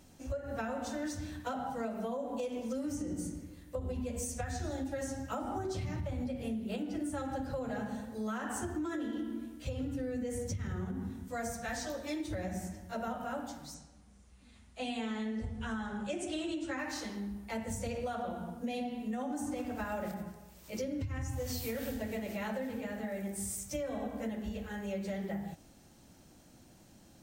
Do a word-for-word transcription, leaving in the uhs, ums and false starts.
put vouchers up for a vote, it loses. But we get special interest, of which happened in Yankton, South Dakota. Lots of money came through this town for a special interest about vouchers. And um, it's gaining traction at the state level. Make no mistake about it. It didn't pass this year, but they're going to gather together, and it's still going to be on the agenda.